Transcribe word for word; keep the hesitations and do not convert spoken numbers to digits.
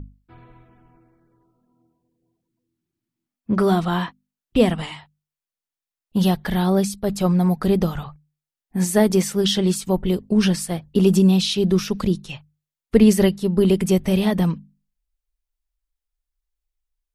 Глава первая. Я кралась по темному коридору. Сзади слышались вопли ужаса и леденящие душу крики. Призраки были где-то рядом.